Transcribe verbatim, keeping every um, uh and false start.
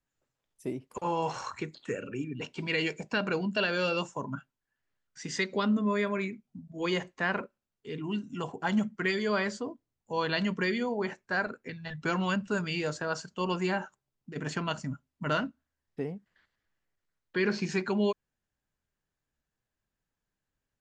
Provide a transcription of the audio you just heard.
Sí. Oh, qué terrible. Es que mira, yo esta pregunta la veo de dos formas. Si sé cuándo me voy a morir, voy a estar el, ul- los años previos a eso, o el año previo voy a estar en el peor momento de mi vida, o sea, va a ser todos los días depresión máxima, ¿verdad? Sí. Pero si sé cómo